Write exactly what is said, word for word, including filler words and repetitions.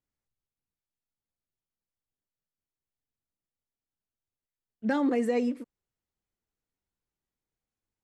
Não, mas aí